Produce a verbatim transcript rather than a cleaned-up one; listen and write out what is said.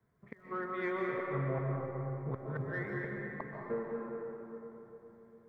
Peer review.